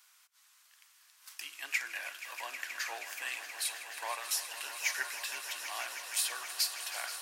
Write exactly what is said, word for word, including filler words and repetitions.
The Internet of Uncontrolled Things brought us the distributive denial of service attack.